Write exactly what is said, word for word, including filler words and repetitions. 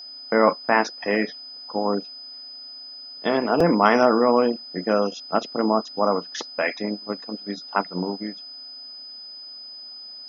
Very fast paced, of course. And I didn't mind that really, because that's pretty much what I was expecting when it comes to these types of movies.